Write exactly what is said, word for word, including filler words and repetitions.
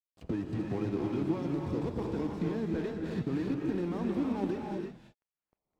Dispositif pour les devoirs, notre reporter industriel est allé dans les rues de Télémain, vous demandez